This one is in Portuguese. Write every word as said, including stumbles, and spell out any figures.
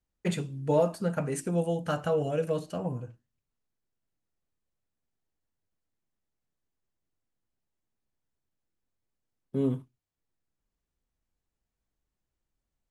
Gente, eu boto na cabeça que eu vou voltar a tal hora e volto a tal hora. Hum.